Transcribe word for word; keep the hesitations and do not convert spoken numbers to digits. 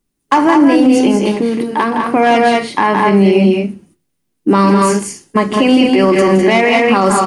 Other names include Anchorage Avenue, Mount McKinley Building, Berry House